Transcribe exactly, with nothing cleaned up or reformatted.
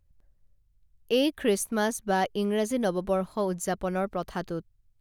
এই খ্ৰীষ্টমাছ বা ইংৰাজী নৱবৰ্ষ উদযাপনৰ প্ৰথাটোত